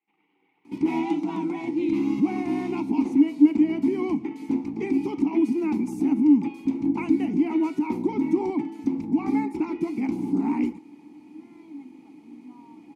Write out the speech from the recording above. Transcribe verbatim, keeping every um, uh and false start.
Never ready. When I first make my debut in two thousand seven, and they hear what I could do, women start to get fright.